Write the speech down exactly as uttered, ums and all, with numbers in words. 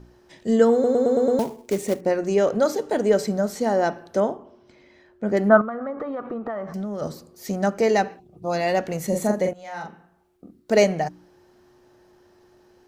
Lo único que se perdió, no se perdió, sino se adaptó, porque normalmente ella pinta desnudos, sino que la, bueno, la princesa tenía prendas.